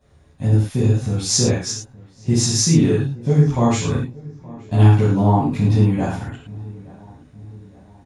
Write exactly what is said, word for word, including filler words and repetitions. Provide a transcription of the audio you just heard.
In the fifth or sixth, he succeeded very partially, and after long continued effort.